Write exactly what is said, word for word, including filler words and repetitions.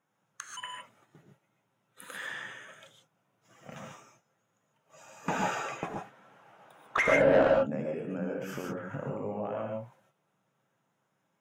Negative mode for a little while.